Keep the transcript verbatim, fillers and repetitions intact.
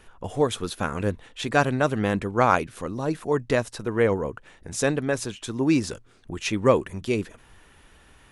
A horse was found, and she got another man to ride for life or death to the railroad and send a message to Louisa, which she wrote and gave him.